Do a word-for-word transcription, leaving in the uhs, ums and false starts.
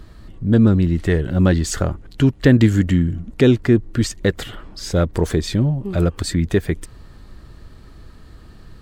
Même un militaire, un magistrat, tout individu, quelle que puisse être sa profession, a la possibilité effectivement